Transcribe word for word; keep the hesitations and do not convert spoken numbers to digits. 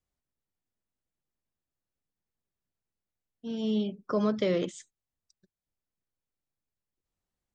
¿Y cómo te ves?